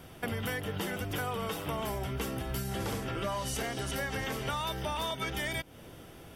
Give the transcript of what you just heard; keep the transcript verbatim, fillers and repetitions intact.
Let me make it to the telephone. Los Angeles, give me Norfolk, Virginia.